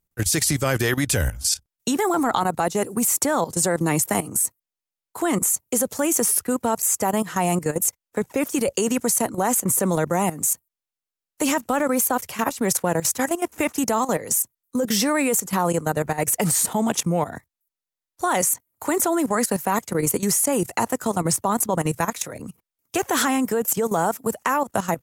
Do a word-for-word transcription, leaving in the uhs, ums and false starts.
or sixty-five day returns. Even when we're on a budget, we still deserve nice things. Quince is a place to scoop up stunning high-end goods for fifty to eighty percent less than similar brands. They have buttery soft cashmere sweaters starting at fifty dollars, luxurious Italian leather bags, and so much more. Plus, Quince only works with factories that use safe, ethical, and responsible manufacturing. Get the high-end goods you'll love without the high